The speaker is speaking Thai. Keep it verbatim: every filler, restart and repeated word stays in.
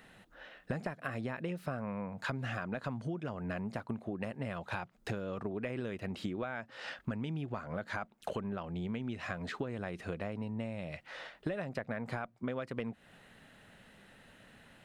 หลังจากอายะได้ฟังคำถามและคำพูดเหล่านั้นจากคุณครูแนะแนวครับเธอรู้ได้เลยทันทีว่ามันไม่มีหวังแล้วครับคนเหล่านี้ไม่มีทางช่วยอะไรเธอได้แน่ๆและหลังจากนั้นครับไม่ว่าจะเป็น